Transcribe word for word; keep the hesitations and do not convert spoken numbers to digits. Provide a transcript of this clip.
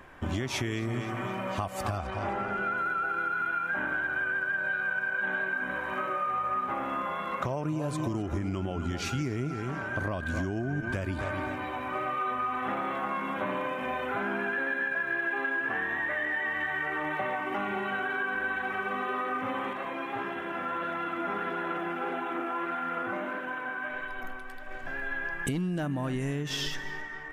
گویش هفته. کاری از گروه نمایشی رادیو دری. این نمایش